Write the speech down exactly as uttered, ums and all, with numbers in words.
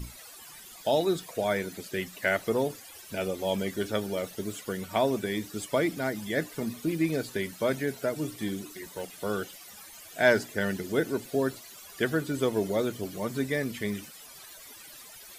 All is quiet at the state capitol, now that lawmakers have left for the spring holidays, despite not yet completing a state budget that was due April first. As Karen DeWitt reports, differences over whether to once again change